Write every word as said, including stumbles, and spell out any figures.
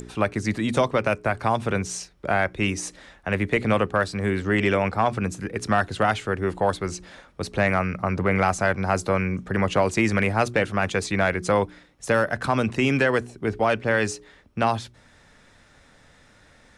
Like, as you, you talk about that, that confidence uh, piece, and if you pick another person who's really low on confidence, it's Marcus Rashford, who of course was was playing on, on the wing last night and has done pretty much all season when he has played for Manchester United. So is there a common theme there with, with wide players not